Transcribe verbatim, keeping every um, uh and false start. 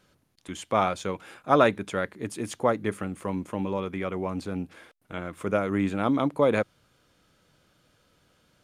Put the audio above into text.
to Spa. So I like the track. It's it's quite different from from a lot of the other ones, and uh, for that reason, I'm I'm quite happy.